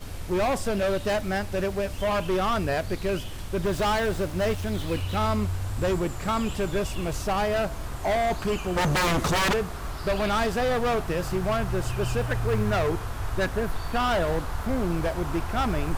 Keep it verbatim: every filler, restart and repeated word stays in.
We also know that that meant that it went far beyond that, because the desires of nations would come. They would come to this Messiah. All people would be included. But when Isaiah wrote this, he wanted to specifically note that this child king that would be coming